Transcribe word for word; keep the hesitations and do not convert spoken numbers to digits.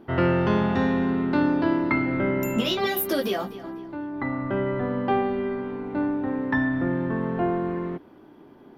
Greenman Studio.